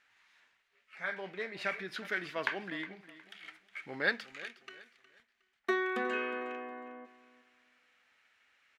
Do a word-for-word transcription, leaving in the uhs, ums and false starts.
Kein Problem, ich habe hier zufällig was rumliegen. Moment.